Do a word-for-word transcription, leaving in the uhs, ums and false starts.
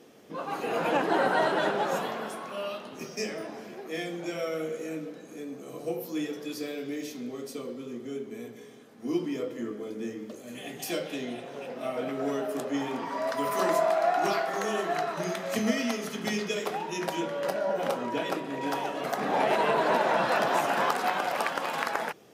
and, uh, and, and hopefully if this animation works out really good, man, we'll be up here one day accepting uh, an award for being the first rock and roll comedians to be indicted into, oh, indicted into